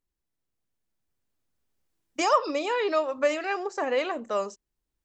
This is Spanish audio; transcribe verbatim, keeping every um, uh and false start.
Dios mío, y no pedí una mozzarella entonces.